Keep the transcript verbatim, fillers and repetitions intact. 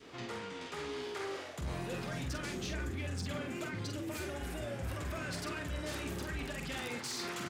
The three-time champions going back to the Final Four for the first time in nearly three decades.